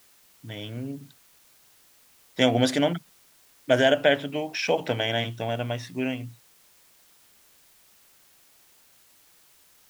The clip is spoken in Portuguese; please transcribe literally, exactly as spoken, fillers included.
Nem. Tem algumas que não. Mas era perto do show também, né? Então era mais seguro ainda.